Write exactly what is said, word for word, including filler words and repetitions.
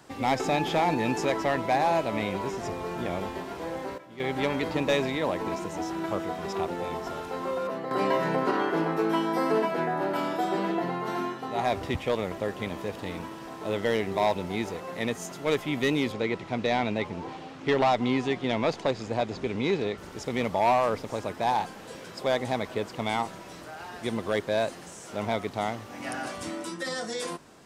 Nice sunshine, the insects aren't bad. I mean, this is, a, you know, you, you don't get ten days a year like this. This is perfect for this type of thing. So. I have two children that are thirteen and fifteen. They're very involved in music. And it's one of the few venues where they get to come down and they can hear live music. You know, most places that have this good of music, it's going to be in a bar or someplace like that. This way I can have my kids come out, give them a great bet, let them have a good time.